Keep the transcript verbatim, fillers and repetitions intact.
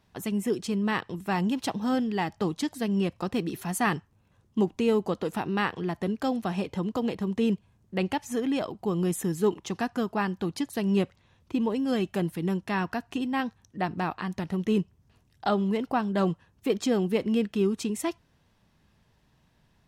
danh dự trên mạng và nghiêm trọng hơn là tổ chức doanh nghiệp có thể bị phá sản. Mục tiêu của tội phạm mạng là tấn công vào hệ thống công nghệ thông tin, đánh cắp dữ liệu của người sử dụng trong các cơ quan tổ chức doanh nghiệp, thì mỗi người cần phải nâng cao các kỹ năng đảm bảo an toàn thông tin. Ông Nguyễn Quang Đồng, Viện trưởng Viện Nghiên cứu Chính sách